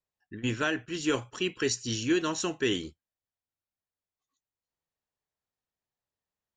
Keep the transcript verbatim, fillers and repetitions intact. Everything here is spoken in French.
lui valent plusieurs prix prestigieux dans son pays.